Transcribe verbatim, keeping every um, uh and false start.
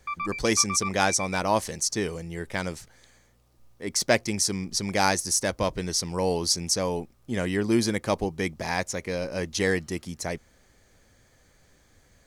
replacing some guys on that offense too, and you're kind of expecting some some guys to step up into some roles. And so, you know, you're losing a couple big bats, like a, a Jared Dickey type.